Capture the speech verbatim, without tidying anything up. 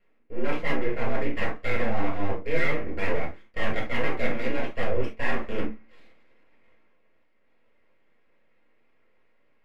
No sea mi favorita, pero bien, vale. De empezar que menos te gusta.